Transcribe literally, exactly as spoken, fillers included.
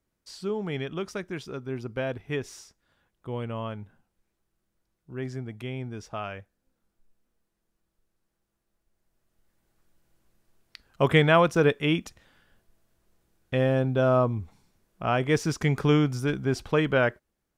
assuming it looks like there's a, there's a bad hiss going on, raising the gain this high. Okay, now it's at an eight, and um, I guess this concludes th this playback.